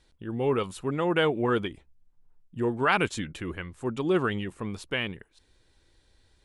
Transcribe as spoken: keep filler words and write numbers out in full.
Your motives were no doubt worthy. Your gratitude to him for delivering you from the Spaniards